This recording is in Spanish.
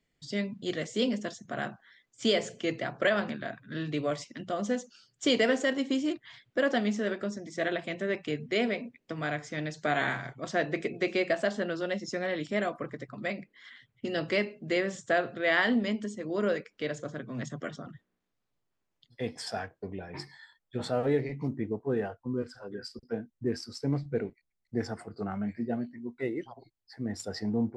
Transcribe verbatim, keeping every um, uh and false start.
y recién estar separado, si es que te aprueban el, el divorcio. Entonces, sí, debe ser difícil, pero también se debe concientizar a la gente de que deben tomar acciones para, o sea, de que, de que casarse no es una decisión a la ligera o porque te convenga, sino que debes estar realmente seguro de que quieras pasar con esa persona. Exacto, Gladys. Yo sabía que contigo podía conversar de estos, de estos temas, pero desafortunadamente ya me tengo que ir. Se me está haciendo un